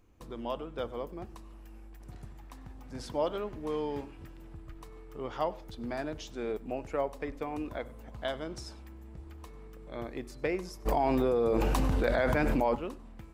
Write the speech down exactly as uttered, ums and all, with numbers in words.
The model development. This model will, will help to manage the Montreal Python events. Uh, it's based on the, the event module.